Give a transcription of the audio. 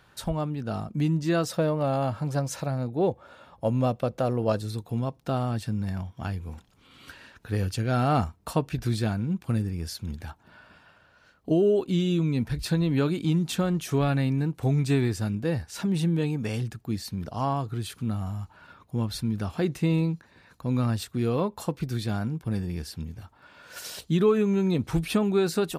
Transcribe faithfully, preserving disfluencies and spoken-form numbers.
송합니다. 민지야, 서영아 항상 사랑하고 엄마 아빠 딸로 와줘서 고맙다 하셨네요. 아이고, 그래요. 제가 커피 두 잔 보내드리겠습니다. 오이육 님, 백천님, 여기 인천 주안에 있는 봉제회사인데 삼십 명이 매일 듣고 있습니다. 아, 그러시구나. 고맙습니다. 화이팅. 건강하시고요. 커피 두 잔 보내드리겠습니다. 일오육육 님, 부평구에서